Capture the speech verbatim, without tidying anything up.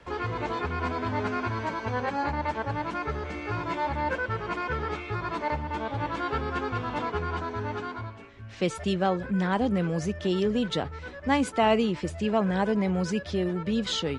Festival narodne muzike Ilidža, najstariji festival narodne muzike u bivšoj